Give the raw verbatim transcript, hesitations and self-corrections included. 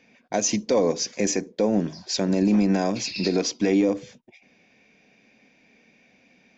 Así todos, excepto uno, son eliminados de los play-off.